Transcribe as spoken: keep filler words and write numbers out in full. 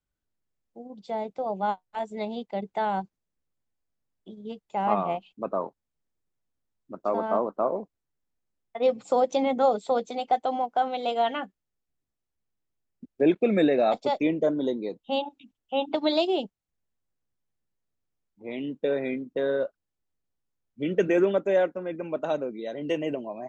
टूट जाए तो आवाज नहीं करता। ये क्या है? हाँ बताओ, बताओ अच्छा, बताओ बताओ। अरे सोचने दो, सोचने का तो मौका मिलेगा ना। बिल्कुल मिलेगा, आपको अच्छा, तीन टर्न मिलेंगे। हिंट, हिंट मिलेगी? हिंट हिंट हिंट दे दूंगा तो यार तुम एकदम बता दोगे यार, हिंट नहीं दूंगा मैं।